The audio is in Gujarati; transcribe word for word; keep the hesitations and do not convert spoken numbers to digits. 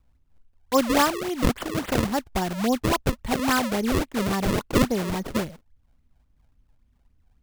ઉદ્યાનની દક્ષિણ સરહદ પર મોટા પથ્થરના દરિયા કિનારા આવેલા છે.